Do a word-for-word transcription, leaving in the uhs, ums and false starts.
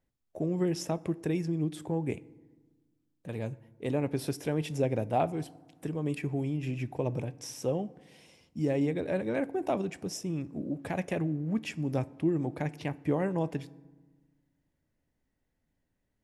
conversar por três minutos com alguém, tá ligado? Ele era uma pessoa extremamente desagradável, extremamente ruim de, de colaboração, e aí a galera, a galera comentava do tipo assim, o, o cara que era o último da turma, o cara que tinha a pior nota de